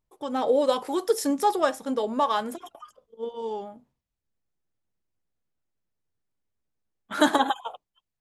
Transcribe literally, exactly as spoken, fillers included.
그거나, 오, 나 그것도 진짜 좋아했어. 근데 엄마가 안 사줘가지고.